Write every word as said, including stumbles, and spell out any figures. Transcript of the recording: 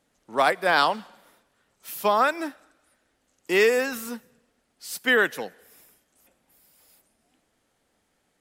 Write down, fun is spiritual.